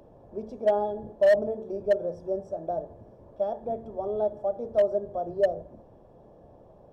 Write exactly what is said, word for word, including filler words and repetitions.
which grant permanent legal residence and are capped at one lakh forty thousand per year